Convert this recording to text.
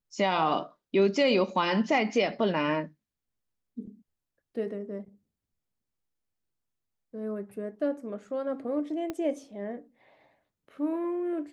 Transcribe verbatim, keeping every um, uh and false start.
叫有借有还，再借不难。对对对，所以我觉得怎么说呢？朋友之间借钱，朋友